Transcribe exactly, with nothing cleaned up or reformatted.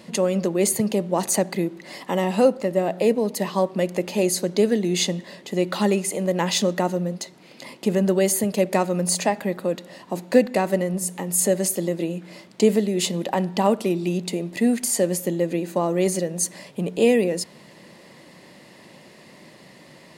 joined the Western Cape WhatsApp group, and I hope that they are able to help make the case for devolution to their colleagues in the national government. Given the Western Cape government's track record of good governance and service delivery, devolution would undoubtedly lead to improved service delivery for our residents in areas